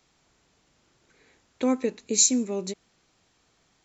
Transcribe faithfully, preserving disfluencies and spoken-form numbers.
топит и символ день